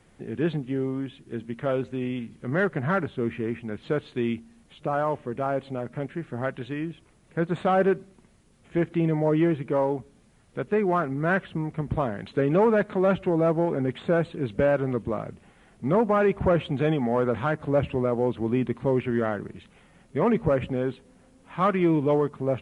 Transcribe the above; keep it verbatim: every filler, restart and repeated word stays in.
it isn't used is because the American Heart Association, that sets the style for diets in our country for heart disease, has decided fifteen or more years ago that they want maximum compliance. They know that cholesterol level in excess is bad in the blood. Nobody questions anymore that high cholesterol levels will lead to closure of your arteries. The only question is, how do you lower cholesterol